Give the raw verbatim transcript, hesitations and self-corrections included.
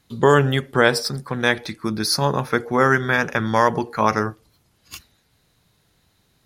Born in New Preston, Connecticut, the son of a quarryman and marble cutter.